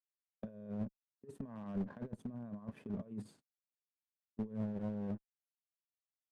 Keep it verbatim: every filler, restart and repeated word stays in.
آآ تسمع عن حاجة اسمها ما أعرفش الice و